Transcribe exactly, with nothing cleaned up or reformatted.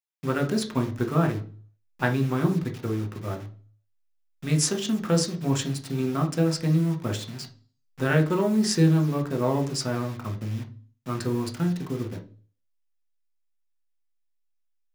But at this point, the guide, I mean my own peculiar guide, made such impressive motions to me not to ask any more questions that I could only sit and look at all the silent company until it was time to go to bed.